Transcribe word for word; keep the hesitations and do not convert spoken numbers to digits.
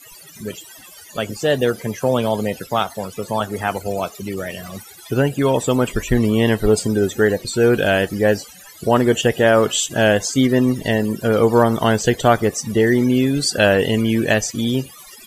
which, like you said, they're controlling all the major platforms, so it's not like we have a whole lot to do right now. So thank you all so much for tuning in and for listening to this great episode. Uh, if you guys want to go check out uh, Steven and uh, over on, on his TikTok, it's Dairy Muse, uh, M U S E.